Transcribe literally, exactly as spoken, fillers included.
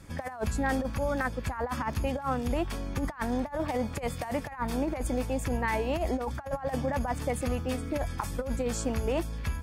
ఇక్కడ వచ్చినందుకు నాకు చాలా హ్యాపీగా ఉంది. ఇంకా అందరూ హెల్ప్ చేస్తారు. ఇక్కడ అన్ని ఫెసిలిటీస్ ఉన్నాయి. లోకల్ వాళ్ళకు కూడా బస్ ఫెసిలిటీస్ అప్రూవ్ చేసింది.